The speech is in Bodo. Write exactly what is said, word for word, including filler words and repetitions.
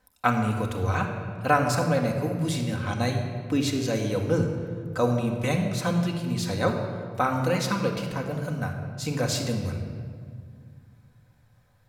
आंनि गथ'आ रां सामलायनायखौ बुजिनो हानाय बैसो जायैयावनो गावनि बेंक सानरिखिनि सायाव बांद्राय सामलायथि थागोन होनना जिंगा सिदोंमोन।